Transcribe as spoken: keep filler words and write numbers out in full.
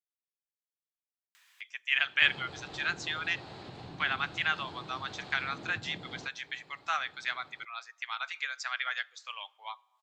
che dire albergo è un'esagerazione. Poi la mattina dopo andavamo a cercare un'altra jeep, questa jeep ci portava e così avanti per una settimana, finché non siamo arrivati a questo Longua.